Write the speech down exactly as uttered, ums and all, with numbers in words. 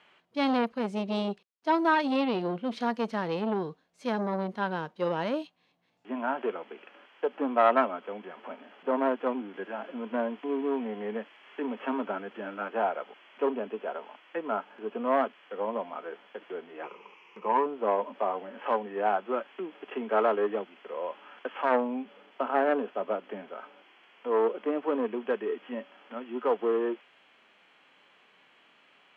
ပြန်လည်ဖွဲ့စည်းပြီးကျောင်းသားအရေးတွေကိုလှုပ်ရှားခဲ့ကြတယ်လို့ဆရာမောင်ဝင်းသားကပြောပါတယ်။ရင်ငါးဆယ်လောက်ပဲစက်တင်ဘာလမှာကျောင်းပြန်ဖွင့်တယ်။ကျောင်းသားကျောင်းသူတွေကအင်မတန်ကိုယ်ကိုငယ်ငယ်နဲ့စိတ်မချမ်းမသာနဲ့ပြန်လာကြရတာပေါ့။ကျောင်းပြန်တက်ကြတော့ပေါ့။အဲ့မှာကျွန်တော်ကကောင်းဆောင်မှာပဲဆက်ပြောနေရတယ်။ကောင်းဆောင်အပါဝင်အဆောင်တွေကသူကသူ့အချိန်ကာလလည်းရောက်ပြီဆိုတော့အဆောင်သဟာရနဲ့စာပတ်တင်တာဟိုအတင်းဖွင့်နဲ့လုပ်တတ်တဲ့အကျင့်နော်ရွေးကောက်ပွဲ